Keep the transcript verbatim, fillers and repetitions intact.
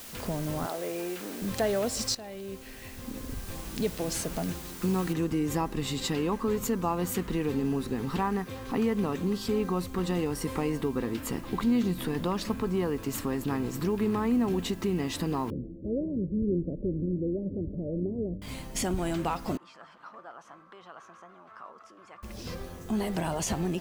ali taj osjećaj je poseban. Mnogi ljudi iz Zaprešića i okolice bave se prirodnim uzgojem hrane, a jedna od njih je i gospođa Josipa iz Dubravice. U knjižnicu je došla podijeliti svoje znanje s drugima i naučiti nešto novo. Sa mojom bakom. Hodala sam, bežala sam za njom kao cimzak. Ona je brala samo